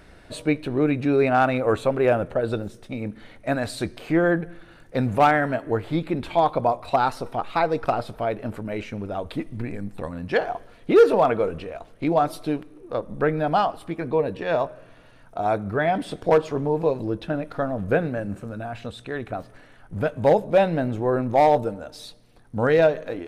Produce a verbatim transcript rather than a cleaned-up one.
Speak to Rudy Giuliani or somebody on the president's team in a secured environment where he can talk about classified, highly classified information without keep being thrown in jail. He doesn't want to go to jail. He wants to uh, bring them out. Speaking of going to jail, uh, Graham supports removal of Lieutenant Colonel Vindman from the National Security Council. V both Vindmans were involved in this. Maria